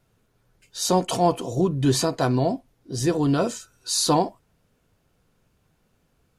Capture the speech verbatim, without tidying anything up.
cent trente route de Saint-Amand, zéro neuf, cent